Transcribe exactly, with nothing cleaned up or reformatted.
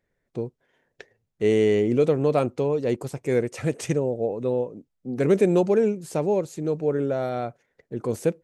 eh, y los otros no tanto, y hay cosas que derechamente no, no, de repente no por el sabor, sino por la, el concepto